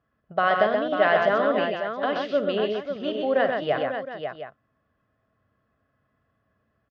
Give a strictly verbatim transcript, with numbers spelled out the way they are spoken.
बादामी राजाओं ने अश्वमेध भी पूरा किया।